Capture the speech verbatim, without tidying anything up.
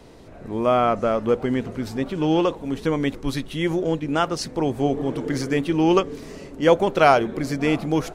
lá da, do depoimento do presidente Lula como extremamente positivo, onde nada se provou contra o presidente Lula e, ao contrário, o presidente mostrou